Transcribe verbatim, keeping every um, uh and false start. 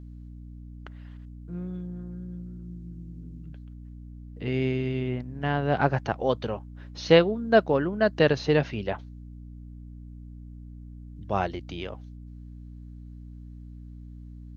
Mm, eh, nada, acá está, otro. Segunda columna, tercera fila. Vale, tío.